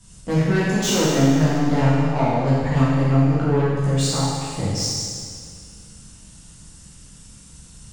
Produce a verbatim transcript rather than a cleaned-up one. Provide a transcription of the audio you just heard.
They heard the children running down the hall and pounding on the door with their soft fists.